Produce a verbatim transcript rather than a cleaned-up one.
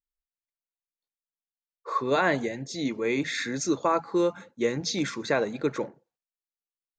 河岸岩蓟为十字花科岩蓟属下的一个种。